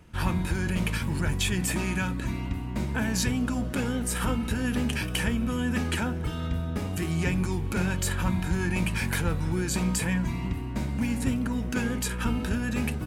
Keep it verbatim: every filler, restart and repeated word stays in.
Humperdinck, ratcheted up as Engelbert Humperdinck came by the cup. The Engelbert Humperdinck Club was in town with Engelbert Humperdinck